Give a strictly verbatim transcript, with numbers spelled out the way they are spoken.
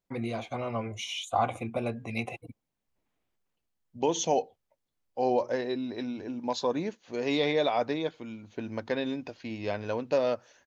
اعمل ايه عشان انا مش عارف البلد دنيتها ايه؟ بص، هو هو ال- ال- المصاريف هي هي العادية في ال- في المكان اللي انت فيه. يعني لو انت